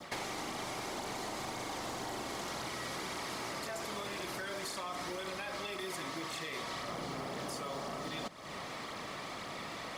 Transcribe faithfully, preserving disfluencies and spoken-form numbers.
Testimony to fairly soft wood, and that blade is in good shape. So